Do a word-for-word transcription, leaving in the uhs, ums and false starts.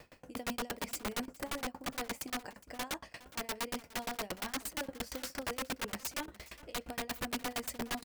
y también la presidenta de la Junta de Vecinos Cascada para ver el estado de avance del proceso de titulación eh, para la familia del señor